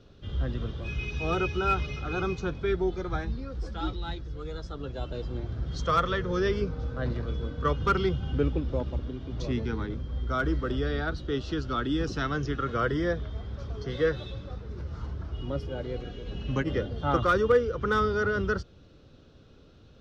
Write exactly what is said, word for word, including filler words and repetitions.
हाँ जी बिल्कुल। और अपना अगर हम छत पे वो करवाएं, स्टार लाइट वगैरह सब लग जाता है इसमें। स्टार लाइट हो जाएगी? हाँ जी बिल्कुल प्रॉपरली, बिल्कुल प्रॉपर, बिल्कुल ठीक है भाई। गाड़ी बढ़िया है यार, स्पेशियस गाड़ी है, सेवन सीटर गाड़ी है, ठीक है, मस्त गाड़ी है बिल्कुल, बढ़िया है। हाँ। तो काजू भाई अपना अगर अंदर